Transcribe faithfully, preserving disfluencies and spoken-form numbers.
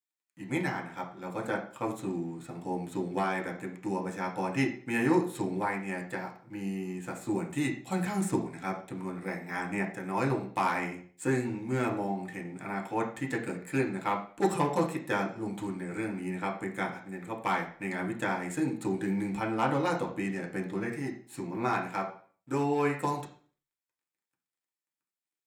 อีกไม่นานครับเราก็จะเข้าสู่สังคมสูงวัยแบบเต็มตัวประชากรที่มีอายุสูงวัยเนี่ยจะมีสัดส่วนที่ค่อนข้างสูงนะครับจำนวนแรงงานเนี่ยจะน้อยลงไปซึ่งเมื่อมองเห็นอนาคตที่จะเกิดขึ้นนะครับพวกเขาก็คิดจะลงทุนในเรื่องนี้นะครับเป็นการอัดเงินเข้าไปในงานวิจัยซึ่งสูงถึง หนึ่งพัน ล้านดอลลาร์ต่อปีเนี่ยเป็นตัวเลขที่สูงมากๆนะครับโดยกอง